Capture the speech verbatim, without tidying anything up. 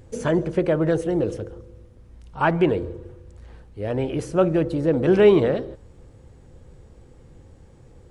Scientific evidence नहीं मिल सका, आज भी नहीं। यानी इस वक्त जो चीज़ें मिल रही हैं